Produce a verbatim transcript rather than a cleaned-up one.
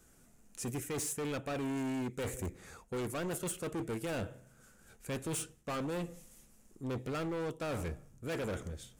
σε τι θέση θέλει να πάρει παίχτη. Ο Ιβάν είναι αυτός που θα πει, παιδιά, φέτος πάμε με πλάνο τάδε, δέκα δραχμές.